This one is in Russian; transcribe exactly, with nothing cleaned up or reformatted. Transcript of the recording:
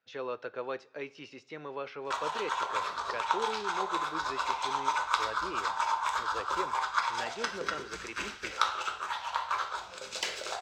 Сначала атаковать ай ти-системы вашего подрядчика, которые могут быть защищены слабее. Затем надежно там закрепить их.